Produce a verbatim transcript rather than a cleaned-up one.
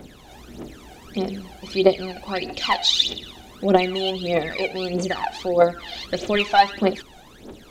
And if you didn't quite catch what I mean here, it means that for the forty-five point